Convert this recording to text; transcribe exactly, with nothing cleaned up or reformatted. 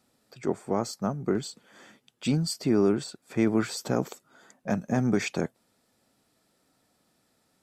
of vast numbers, genestealers favor stealth and ambush tactics.